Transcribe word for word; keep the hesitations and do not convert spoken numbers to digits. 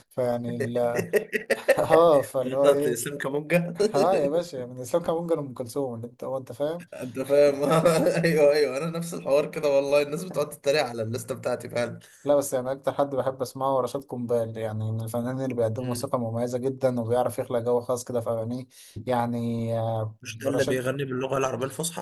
فيعني ال اه فاللي هو نط ايه. اسلام كامونجا. اه يا باشا، من اسلام كابونجا لام كلثوم، انت هو انت فاهم. انت فاهم. ايوه ايوه، انا نفس الحوار كده والله، الناس بتقعد تتريق على الليسته بتاعتي فعلا. لا بس يعني اكتر حد بحب اسمعه هو رشاد قنبال، يعني من الفنانين اللي بيقدموا مم. موسيقى مميزه جدا وبيعرف يخلق جو خاص كده في اغانيه. يعني آه، مش ده اللي رشاد. بيغني باللغه العربيه الفصحى؟